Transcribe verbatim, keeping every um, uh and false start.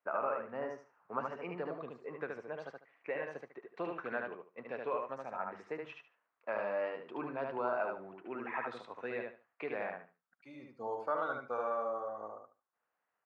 لاراء الناس. ومثلا انت ممكن انت ذات نفسك تلاقي نفسك تلقي ندوه، انت تقف مثلا على الستيج آه تقول ندوه او تقول حاجه ثقافيه كده يعني. اكيد هو فعلا انت